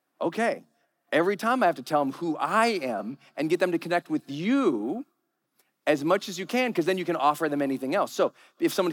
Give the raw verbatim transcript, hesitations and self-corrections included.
Okay, every time I have to tell them who I am and get them to connect with you as much as you can, because then you can offer them anything else. So if someone